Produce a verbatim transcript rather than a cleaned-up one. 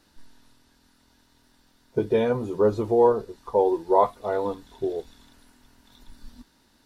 The dam's reservoir is called Rock Island Pool.